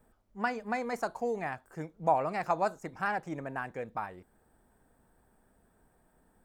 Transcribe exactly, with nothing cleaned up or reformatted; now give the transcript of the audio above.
ไม่ไม่ไม่สักครู่ไงคือบอกแล้วไงครับว่าสิบห้านาทีเนี่ยมันนานเกินไป